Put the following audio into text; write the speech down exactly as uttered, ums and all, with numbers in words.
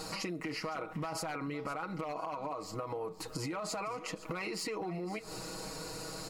این کشور به سر میبرند را آغاز نمود. ضیا سراج رئیس عمومی